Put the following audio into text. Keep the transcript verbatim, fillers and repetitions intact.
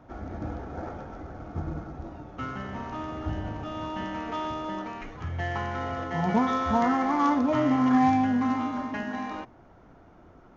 And I thought I'd hear the rain